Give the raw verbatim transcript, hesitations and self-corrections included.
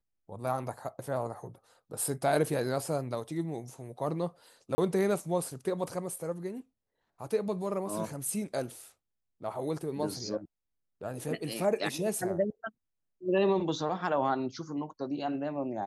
والله عندك حق فعلا يا حوده. بس انت عارف يعني مثلا لو تيجي م- في مقارنه، لو انت هنا في مصر بتقبض خمس آلاف جنيه، هتقبض بره مصر اه خمسين ألف لو حولت من مصر يعني. بالظبط. يعني فاهم الفرق يعني انا شاسع. دايما دايما بصراحه لو هنشوف النقطه دي، انا دايما